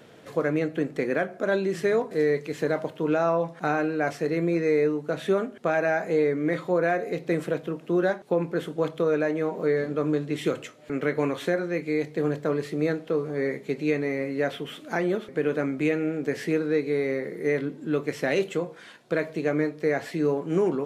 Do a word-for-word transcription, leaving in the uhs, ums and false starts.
Mejoramiento integral para el liceo, eh, que será postulado a la Seremi de Educación para eh, mejorar esta infraestructura con presupuesto del año eh, dos mil dieciocho. Reconocer de que este es un establecimiento eh, que tiene ya sus años, pero también decir de que el, lo que se ha hecho prácticamente ha sido nulo.